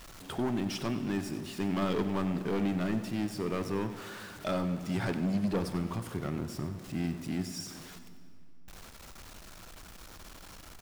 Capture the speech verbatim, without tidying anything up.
Ton entstanden ist, ich denke mal irgendwann Early nineties oder so, ähm, die halt nie wieder aus meinem Kopf gegangen ist. Ne? Die, die ist